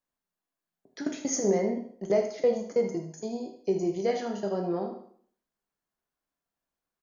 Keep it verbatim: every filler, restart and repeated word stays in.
Toutes les semaines, l'actualité de Die et des villages environnants.